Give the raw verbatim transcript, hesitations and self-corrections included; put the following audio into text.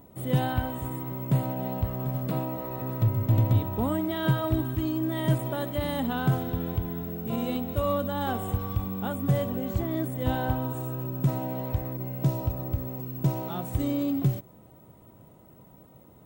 Y ponha um fim nesta guerra e em todas as negligências. Assim